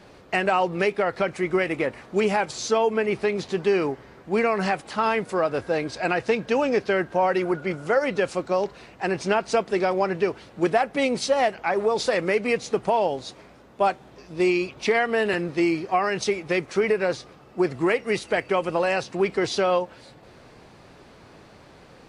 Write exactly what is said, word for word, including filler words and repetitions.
and I'll make our country great again. We have so many things to do. We don't have time for other things. And I think doing a third party would be very difficult, and it's not something I want to do. With that being said, I will say, maybe it's the polls, but the chairman and the R N C, they've treated us with great respect over the last week or so.